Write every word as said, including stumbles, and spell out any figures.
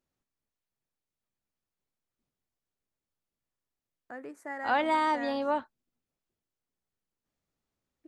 Hola Sara, ¿cómo Hola, bien, ¿y estás? vos?